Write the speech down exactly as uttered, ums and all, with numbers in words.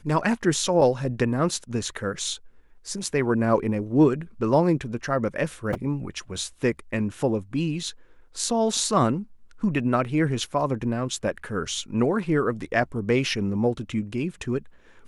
Now after Saul had denounced this curse, since they were now in a wood belonging to the tribe of Ephraim, which was thick and full of bees, Saul's son, who did not hear his father denounce that curse, nor hear of the approbation the multitude gave to it,